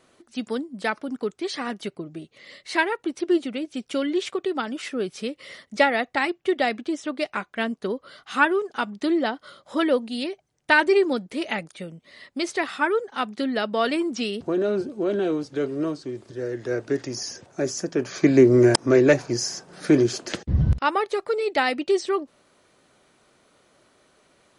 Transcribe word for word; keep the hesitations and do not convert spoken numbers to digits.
জীবন যাপন করতে সাহায্য করবে। সারা পৃথিবী জুড়ে যে চল্লিশ কোটি মানুষ রয়েছে যারা টাইপ টু ডায়াবেটিস রোগে আক্রান্ত, হারুন আবদুল্লাহ হলো গিয়ে তাদেরই মধ্যে একজন। মিস্টার হারুন আবদুল্লাহ বলেন যে When I was, when I was diagnosed with diabetes, I started feeling uh, my life is finished. আমার যখন এই ডায়াবেটিস রোগ